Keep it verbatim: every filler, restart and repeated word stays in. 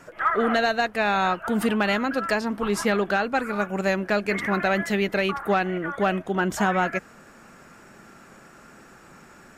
Una dada que confirmarem, en tot cas, en policia local, perquè recordem que el que ens comentava en Xavier Traït quan, quan començava aquest